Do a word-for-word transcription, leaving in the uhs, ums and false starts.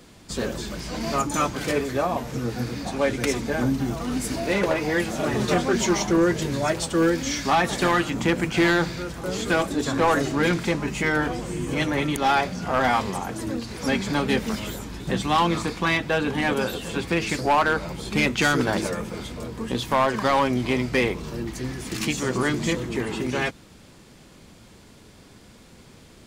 It's not complicated at all. It's a way to get it done. Anyway, here's the plan. Temperature storage and light storage. Light storage and temperature. Sto the storage room temperature in any light or out light. Makes no difference. As long as the plant doesn't have a sufficient water, can't germinate as far as growing and getting big. Keep it at room temperature so you don't have